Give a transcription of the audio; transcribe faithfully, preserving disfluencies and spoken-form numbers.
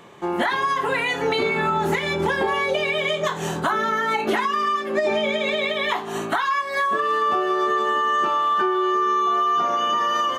That with music playing I can be alone.